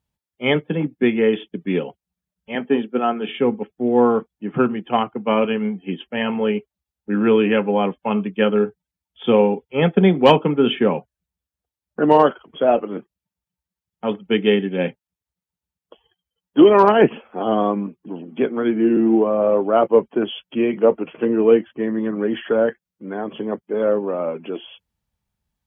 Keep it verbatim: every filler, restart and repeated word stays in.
Anthony Big A Stabile. Anthony's been on the show before. You've heard me talk about him. He's family. We really have a lot of fun together. So, Anthony, welcome to the show. Hey, Mark. What's happening? How's the Big A today? Doing all right. Um, getting ready to uh, wrap up this gig up at Finger Lakes Gaming and Racetrack, announcing up there. Uh, just